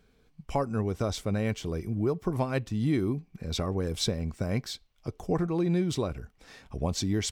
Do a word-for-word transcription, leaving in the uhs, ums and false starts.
partner with us financially, we'll provide to you, as our way of saying thanks, a quarterly newsletter, a once-a-year